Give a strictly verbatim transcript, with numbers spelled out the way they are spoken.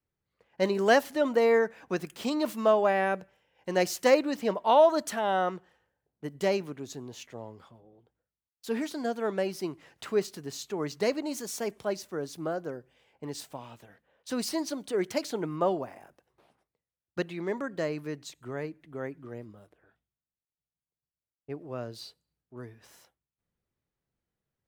And he left them there with the king of Moab, and they stayed with him all the time that David was in the stronghold. So here's another amazing twist to this story. David needs a safe place for his mother and his father. So he sends them to, or he takes them to Moab. But do you remember David's great-great-grandmother? It was Ruth.